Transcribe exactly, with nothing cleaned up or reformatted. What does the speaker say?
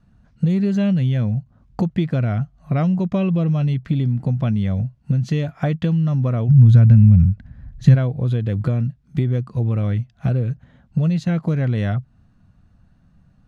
नैरोजा नैआव क'प्पिकारा राम ग'पाल वर्मानि फिल्म कम्पानीआव मोनसे आइटेम नम्बराव नुजादोंमोन, जेराव अजय देवगन, विवेक ओबेरय आरो मनीषा कइरालाया